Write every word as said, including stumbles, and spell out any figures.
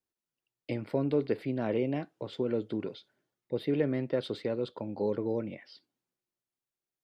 En fondos de fina arena o suelos duros, posiblemente asociados con gorgonias.